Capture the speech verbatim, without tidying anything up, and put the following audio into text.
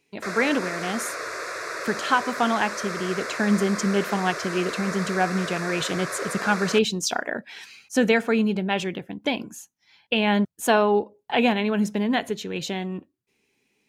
for brand awareness, for top of funnel activity that turns into mid funnel activity that turns into revenue generation. It's it's a conversation starter. So therefore you need to measure different things. And so again, anyone who's been in that situation,